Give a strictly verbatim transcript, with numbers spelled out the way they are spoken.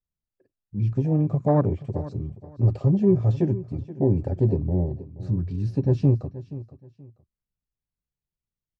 陸上に関わる人たちに、まあ、単純に走るっていう行為だけでも、その技術的な進化